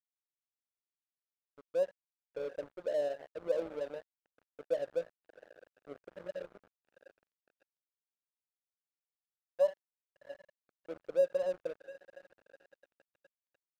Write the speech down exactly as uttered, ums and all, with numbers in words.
بس كان بتبقى حلوة أوي زمان، كنت بحبها كنت بحبها أوي. بس كنت بقى فاهم